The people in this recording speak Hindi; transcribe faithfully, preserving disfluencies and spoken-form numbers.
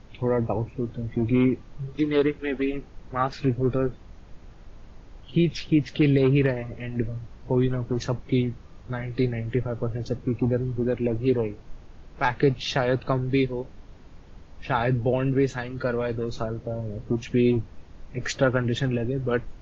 थोड़ा डाउटफुल था, क्योंकि इंजीनियरिंग में भी मास रिक्रूटर खींच खींच के ले ही रहे हैं एंड में, कोई ना कोई सबकी नाइंटी नाइंटी फाइव परसेंट सबकी किधर उधर लग ही रही। पैकेज शायद कम भी हो, शायद बॉन्ड भी साइन करवाए दो साल का, कुछ भी एक्स्ट्रा कंडीशन लगे, बट